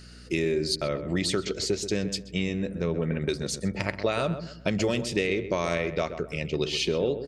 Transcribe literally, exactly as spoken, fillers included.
is a research assistant in the Women in Business Impact Lab. I'm joined today by Doctor Angela Schill.